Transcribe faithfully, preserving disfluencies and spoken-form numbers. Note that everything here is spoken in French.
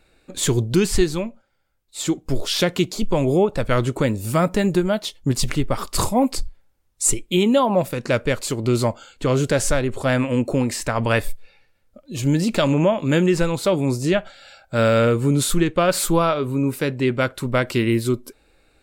Sur deux saisons, sur, pour chaque équipe, en gros, t'as perdu quoi, une vingtaine de matchs, multiplié par trente? C'est énorme, en fait, la perte sur deux ans. Tu rajoutes à ça les problèmes Hong Kong, et cetera. Bref. Je me dis qu'à un moment, même les annonceurs vont se dire, euh, vous nous saoulez pas, soit vous nous faites des back-to-back et les autres,